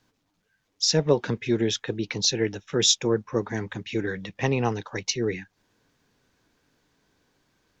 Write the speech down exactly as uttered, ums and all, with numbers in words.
Several computers could be considered the first stored program computer, depending on the criteria.